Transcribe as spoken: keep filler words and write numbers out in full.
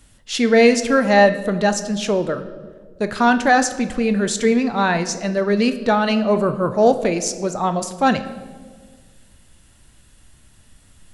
She raised her head from Dustin's shoulder. The contrast between her streaming eyes and the relief dawning over her whole face was almost funny.